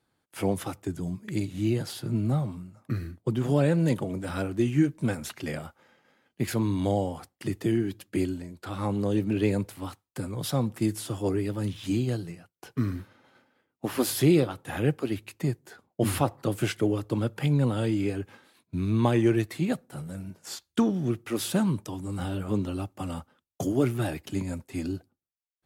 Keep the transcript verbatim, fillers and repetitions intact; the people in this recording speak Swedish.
från fattigdom i Jesu namn. Mm. Och du har än en gång det här, och det är djupt mänskliga. Liksom mat, lite utbildning, ta hand om rent vatten. Och samtidigt så har du evangeliet. Mm. Och få se att det här är på riktigt. Och mm. fatta och förstå att de här pengarna ger majoriteten, en stor procent av de här hundralapparna går verkligen till